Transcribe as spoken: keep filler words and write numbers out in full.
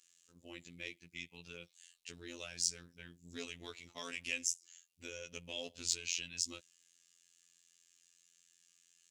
point to make to people to to realize they're they're really working hard against the the ball position as much.